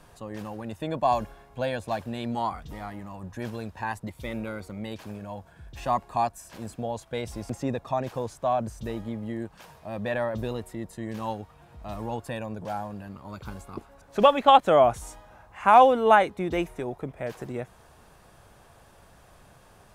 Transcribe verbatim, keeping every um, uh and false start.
So, you know, when you think about players like Neymar, they are, you know, dribbling past defenders and making, you know, sharp cuts in small spaces. You see the conical studs, they give you a better ability to, you know, uh, rotate on the ground and all that kind of stuff. So Bobby Carter asks, how light do they feel compared to the F